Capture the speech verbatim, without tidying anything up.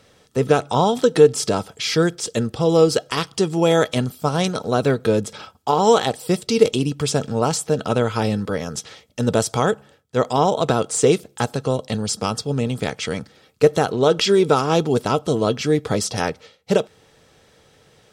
They've got all the good stuff, shirts and polos, activewear, and fine leather goods, all at fifty to eighty percent less than other high-end brands. And the best part? They're all about safe, ethical, and responsible manufacturing. Get that luxury vibe without the luxury price tag. Hit up